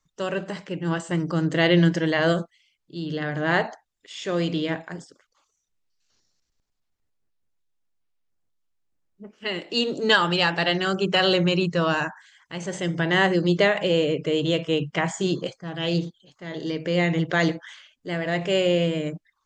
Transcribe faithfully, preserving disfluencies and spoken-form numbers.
tortas que no vas a encontrar en otro lado y la verdad, yo iría al sur. Y no, mira, para no quitarle mérito a, a esas empanadas de humita, eh, te diría que casi están ahí, están- le pegan el palo. La verdad que